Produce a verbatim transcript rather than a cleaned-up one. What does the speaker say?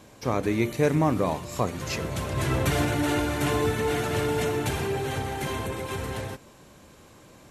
شهدای کرمان را خواهید شنید.